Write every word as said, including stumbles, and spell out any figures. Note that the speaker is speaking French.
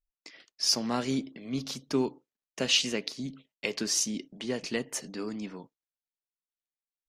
Son mari Mikito Tachizaki est aussi biathlète de haut niveau.